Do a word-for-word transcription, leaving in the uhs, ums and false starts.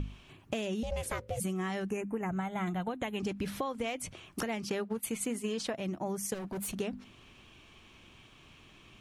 Eh yini sabhizi ngayo ke kulamalanga kodwa ke nje before that ngicela nje ukuthi sizisho and also ukuthi ke